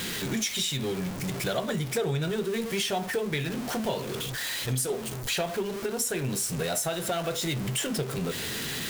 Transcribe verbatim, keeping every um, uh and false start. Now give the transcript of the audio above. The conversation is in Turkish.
Üç kişiydi o ligler ama ligler oynanıyordu ve bir şampiyon belirlenip kupa alıyordu. E mesela şampiyonlukların sayılmasında ya sadece Fenerbahçe değil bütün takımlar